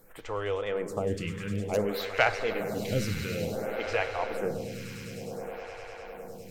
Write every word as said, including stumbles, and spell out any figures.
tutorial in Alien Society, and I was fascinated because of the exact opposite.